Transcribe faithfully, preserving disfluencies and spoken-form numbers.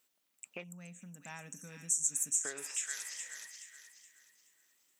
Anyway, from the bad or the good, this is just the truth.